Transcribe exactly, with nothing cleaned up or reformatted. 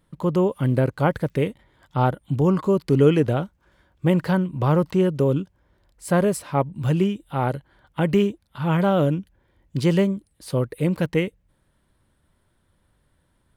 ᱠᱚᱫᱚ ᱟᱱᱰᱟᱨᱼᱠᱟᱴ ᱠᱟᱛᱮ ᱟᱨ ᱵᱚᱞ ᱠᱚ ᱛᱩᱞᱟᱹᱣ ᱞᱮᱫᱟ, ᱢᱮᱱᱠᱷᱟᱱ ᱵᱷᱟᱨᱚᱛᱤᱭᱚ ᱫᱚᱞ ᱥᱚᱨᱮᱥ ᱦᱟᱯ ᱵᱷᱚᱞᱤ ᱟᱨ ᱟᱹᱰᱤ ᱦᱟᱦᱟᱲᱟᱜᱼᱟᱱ ᱡᱮᱞᱮᱧ ᱥᱚᱴ ᱮᱢ ᱠᱟᱛᱮ